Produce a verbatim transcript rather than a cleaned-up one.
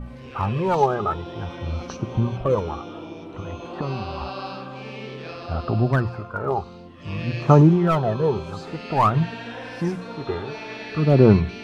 장르 영화에 많이 쓰였어요. 특히 공포 영화, 또 액션 영화. 자, 또 뭐가 있을까요? 이천일 년에는 역시 또한 신식의 또 다른